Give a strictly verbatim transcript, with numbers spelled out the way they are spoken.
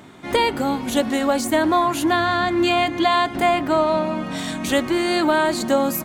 Tego, że byłaś zamożna, nie dlatego, że byłaś doskonała.